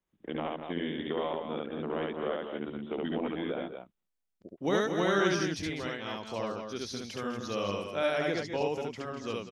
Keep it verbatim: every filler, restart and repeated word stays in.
an opportunity to go out in the, in the right direction, and so we want to do that. Where where is your team right now, Clark? Just in terms of, I guess both in terms of